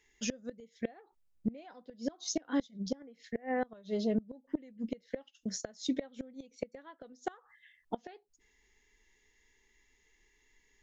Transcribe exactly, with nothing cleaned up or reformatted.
je veux des fleurs, mais en te disant, tu sais, ah, j'aime bien les fleurs, j'aime beaucoup les bouquets de fleurs, je trouve ça super joli, et cetera. Comme ça, en fait,